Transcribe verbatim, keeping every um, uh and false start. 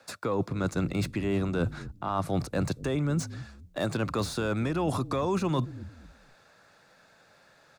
verkopen met een inspirerende avond entertainment. En toen heb ik als uh, middel gekozen, omdat